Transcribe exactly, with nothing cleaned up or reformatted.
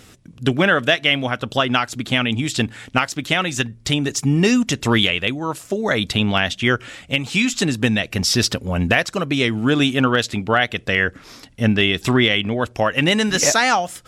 the winner of that game will have to play Noxubee County and Houston. Noxubee County is a team that's new to three A. They were a four A team last year, and Houston has been that consistent one. That's going to be a really interesting bracket there in the three A North part. And then in the yeah. South,